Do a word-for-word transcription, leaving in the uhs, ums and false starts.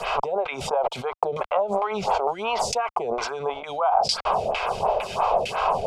identity theft victim every three seconds in the U S